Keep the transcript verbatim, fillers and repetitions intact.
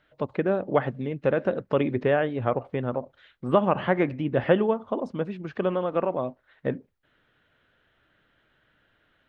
خطط كده واحد اتنين تلاتة، الطريق بتاعي هروح فين، هروح ظهر حاجة جديدة حلوة، خلاص مفيش مشكلة ان انا اجربها.